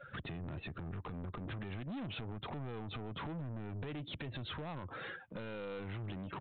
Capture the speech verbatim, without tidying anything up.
Écoutez, bah, c'est comme, comme, comme tous les jeudis, on se retrouve, on se retrouve une belle équipée ce soir. Euh, j'ouvre les micros.